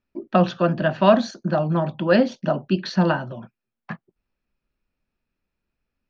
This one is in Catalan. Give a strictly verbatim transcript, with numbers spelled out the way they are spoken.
Pels contraforts del nord-oest del Pic Salado.